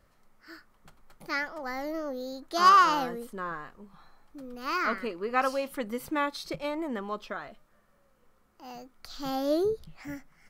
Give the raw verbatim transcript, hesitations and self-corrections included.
That one we get. Uh, it's not. No. Okay, we gotta wait for this match to end and then we'll try. Okay.